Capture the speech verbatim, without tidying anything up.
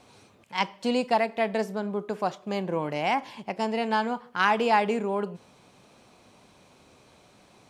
actually correct address ಬಂದ್ಬಿಟ್ಟು first main ರೋಡೇ, ಯಾಕಂದರೆ ನಾನು ಆಡಿ ಆಡಿ ರೋಡ್